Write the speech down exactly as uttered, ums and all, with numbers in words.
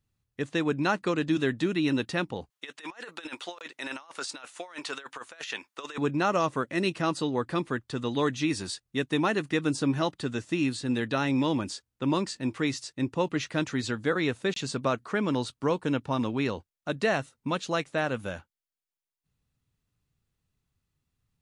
If they would not go to do their duty in the temple, yet they might have been employed in an office not foreign to their profession, though they would not offer any counsel or comfort to the Lord Jesus, yet they might have given some help to the thieves in their dying moments. The monks and priests in popish countries are very officious about criminals broken upon the wheel, a death much like that of the